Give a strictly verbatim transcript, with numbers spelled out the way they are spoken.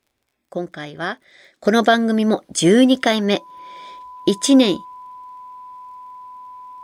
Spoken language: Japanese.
今回はこの番組もじゅうにかいめ、いちねん